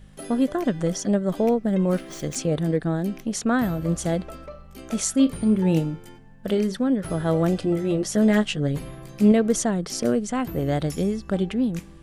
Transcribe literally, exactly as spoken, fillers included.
While he thought of this and of the whole metamorphosis he had undergone, he smiled and said, "I sleep and dream, but it is wonderful how one can dream so naturally, and know besides so exactly that it is but a dream."